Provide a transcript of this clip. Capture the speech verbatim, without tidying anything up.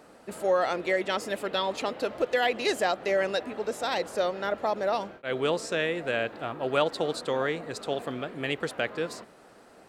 For um, Gary Johnson and for Donald Trump to put their ideas out there and let people decide. So not a problem at all. I will say that um, a well-told story is told from many perspectives.